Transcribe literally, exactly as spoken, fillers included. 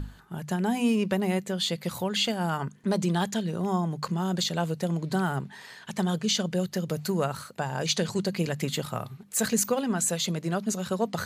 הטענה היא בין היתר שככל שהמדינת הלאום הוקמה בשלב יותר מוקדם, אתה מרגיש הרבה יותר בטוח בהשתייכות הקהילתית שלך. צריך לזכור למעשה שמדינות מזרח אירופה,